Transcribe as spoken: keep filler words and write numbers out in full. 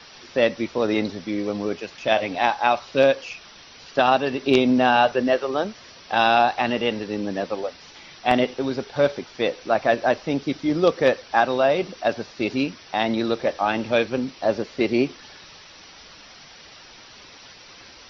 said before the interview when we were just chatting, our, our search started in uh, the Netherlands uh, and it ended in the Netherlands. And it, it was a perfect fit. Like, I, I think if you look at Adelaide as a city and you look at Eindhoven as a city,